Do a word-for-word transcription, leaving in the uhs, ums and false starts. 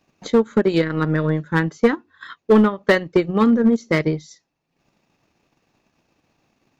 oferia en la meva infància un autèntic món de misteris.